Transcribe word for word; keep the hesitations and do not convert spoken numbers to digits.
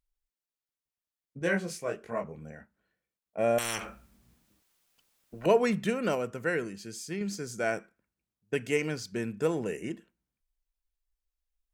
There's a slight problem there. Uh, what we do know, at the very least, it seems is that the game has been delayed